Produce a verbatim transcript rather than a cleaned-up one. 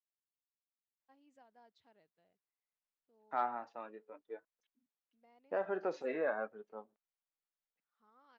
ही ज़्यादा अच्छा रहता है। तो हाँ, हाँ, समझ गया, समझ गया। मैंने यार तो फिर तो सही है यार फिर तो। हाँ,